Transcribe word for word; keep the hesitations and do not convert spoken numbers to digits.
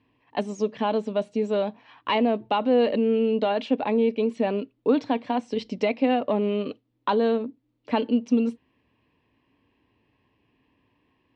Also, so grade so was diese eine Bubble in Deutschrap angeht, ging's ja 'n ultra krass durch die Decke und alle kannten zumindest